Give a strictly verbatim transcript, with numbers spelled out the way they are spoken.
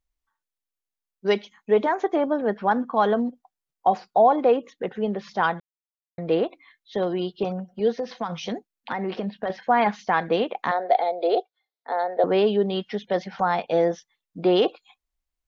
which returns a table with one column of all dates between the start date. So we can use this function and we can specify a start date and the end date. And the way you need to specify is date